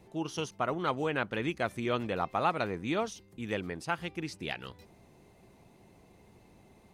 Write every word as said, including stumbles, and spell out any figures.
cursos para una buena predicación de la palabra de Dios y del mensaje cristiano.